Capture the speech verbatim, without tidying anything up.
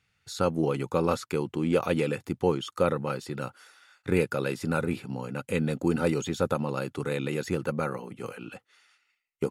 savua, joka laskeutui ja ajelehti pois karvaisina, riekaleisina rihmoina ennen kuin hajosi satamalaitureille ja sieltä Barrowjoelle. Jo